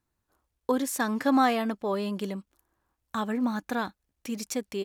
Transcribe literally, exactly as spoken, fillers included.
ഒരു സംഘമായാണ് പോയെങ്കിലും അവൾ മാത്രാ തിരിച്ചെത്തിയെ.